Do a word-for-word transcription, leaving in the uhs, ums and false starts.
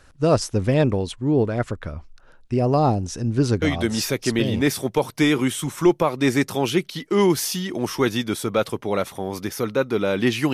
Thus the Vandals ruled Africa. The Alans and Visigoths. De Missak et Mélinée seront portés rue Soufflot par des étrangers qui eux aussi ont choisi de se battre pour la France, des soldats de la Légion